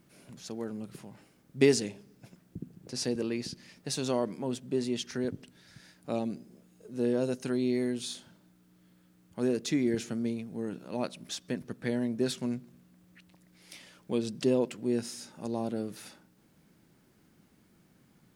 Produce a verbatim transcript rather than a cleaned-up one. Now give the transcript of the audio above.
what's the word I'm looking for? Busy, to say the least. This was our most busiest trip. Um, the other three years, or the other two years for me, were a lot spent preparing. This one was dealt with a lot of